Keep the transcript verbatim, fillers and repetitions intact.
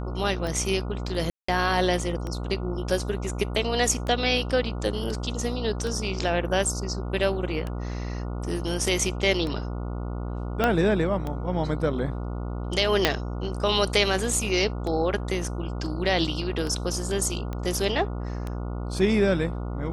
como algo así de cultura general, hacernos preguntas, porque es que tengo una cita médica ahorita en unos quince minutos y la verdad estoy súper aburrida. Entonces no sé si te anima. Dale, dale, vamos, vamos a meterle. De una, como temas así de deportes, cultura, libros, cosas así. ¿Te suena? Sí, dale.